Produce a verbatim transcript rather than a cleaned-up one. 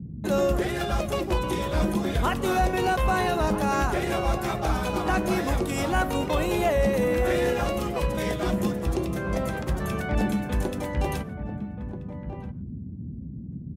Matuwe mila fire waka, taki bukila bumoye.